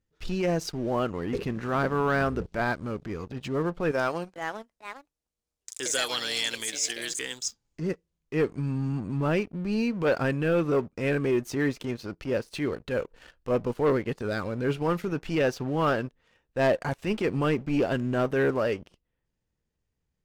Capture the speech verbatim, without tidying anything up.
P S one where you can drive around the Batmobile. Did you ever play that one? That one? That one? Is, Is that, that one of the animated series games? It it m- might be, but I know the animated series games for the P S two are dope. But before we get to that one, there's one for the P S one that I think it might be another, like,